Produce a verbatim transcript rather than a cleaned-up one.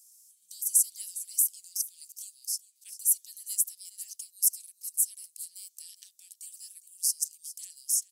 Dos diseñadores y dos colectivos participan en esta bienal que busca repensar el planeta a partir de recursos limitados.